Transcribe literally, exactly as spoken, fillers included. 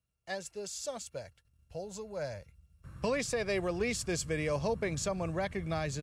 as the suspect pulls away. Police say they released this video hoping someone recognizes